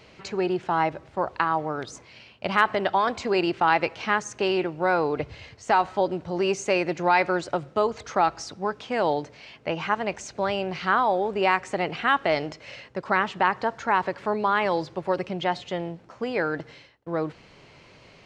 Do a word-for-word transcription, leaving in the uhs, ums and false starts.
two eighty-five for hours. It happened on two eighty-five at Cascade Road. South Fulton police say the drivers of both trucks were killed. They haven't explained how the accident happened. The crash backed up traffic for miles before the congestion cleared. The road